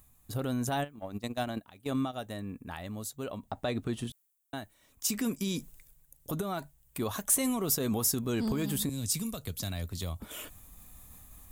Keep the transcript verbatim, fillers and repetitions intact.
서른 살 뭐 언젠가는 아기 엄마가 된 나의 모습을 아빠에게 보여줄 수 있지만 지금 이 고등학교 학생으로서의 모습을 음. 보여줄 수 있는 건 지금밖에 없잖아요. 그죠?